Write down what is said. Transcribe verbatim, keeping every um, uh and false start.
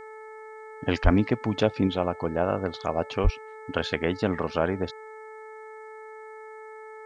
El camí que puja fins a la Collada dels Gavatxos ressegueix el Rosari de Sant Joan.